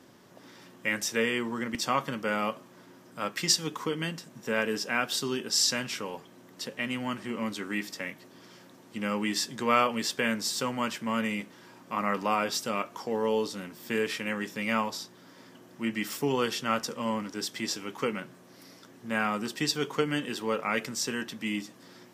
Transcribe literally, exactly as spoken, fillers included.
And today we're going to be talking about a piece of equipment that is absolutely essential to anyone who owns a reef tank. You know, we go out and we spend so much money on our livestock, corals and fish and everything else. We'd be foolish not to own this piece of equipment. Now, this piece of equipment is what I consider to be